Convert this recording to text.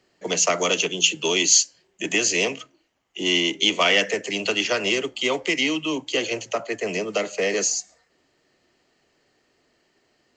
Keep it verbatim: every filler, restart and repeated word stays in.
começar agora dia vinte e dois de dezembro e, e vai até trinta de janeiro, que é o período que a gente está pretendendo dar férias